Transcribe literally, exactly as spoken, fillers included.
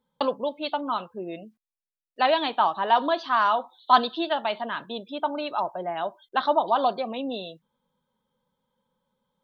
สรุปลูกพี่ต้องนอนพื้นแล้วยังไงต่อคะแล้วเมื่อเช้าตอนนี้พี่จะไปสนามบินพี่ต้องรีบออกไปแล้วแล้วเขาบอกว่ารถยังไม่มี